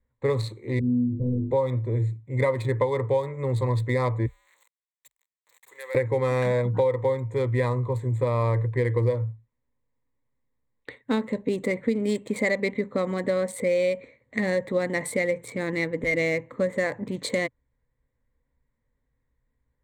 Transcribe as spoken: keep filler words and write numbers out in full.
Però s i PowerPoint i grafici dei PowerPoint non sono spiegati. Quindi avere come un PowerPoint bianco senza capire cos'è. Ho capito e quindi ti sarebbe più comodo se, ehm, tu andassi a lezione a vedere cosa dice